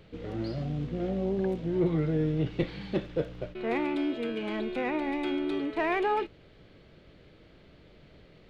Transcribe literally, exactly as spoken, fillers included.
Turn, oh, Julie. Turn, Julian, turn, turn, oh.